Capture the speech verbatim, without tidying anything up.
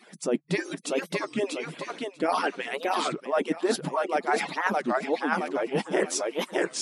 It's like, dude, it's like, fucking, like, fucking God, man, God. Like, at this point, like, I have, like, I have, like, it's like, it's